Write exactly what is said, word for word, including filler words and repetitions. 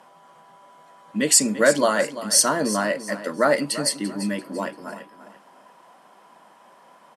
Mixing red light and cyan light at the right intensity will make white light.